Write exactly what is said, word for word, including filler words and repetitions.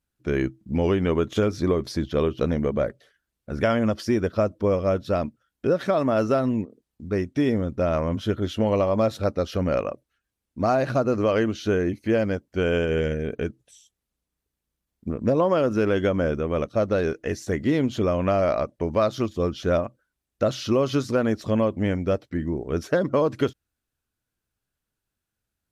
ומוריניו בצ'לסי לא הפסיד שלוש שנים בבית. אז גם אם נפסיד אחד פה, אחד שם, בדרך כלל מאזן ביתי, אם אתה ממשיך לשמור על הרמה שלך, אתה שומר עליו. מה אחד הדברים שאפיין את, את אני לא אומר את זה לגמד, אבל אחד ההישגים של העונה הטובה של סולשייר, הייתה שלוש עשרה ניצחונות מעמדת פיגור, וזה מאוד קשה.